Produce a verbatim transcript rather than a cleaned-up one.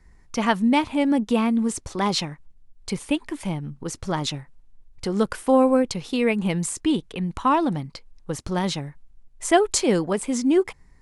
To have met him again was pleasure. To think of him was pleasure. To look forward to hearing him speak in Parliament was pleasure. So too was his new